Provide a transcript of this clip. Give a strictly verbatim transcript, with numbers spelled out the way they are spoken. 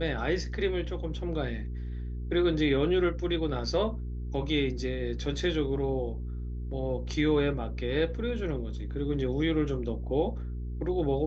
아이스크림을 조금 첨가해. 그리고 이제 연유를 뿌리고 나서 거기에 이제 전체적으로 뭐 기호에 맞게 뿌려주는 거지. 그리고 이제 우유를 좀 넣고 그러고 먹으면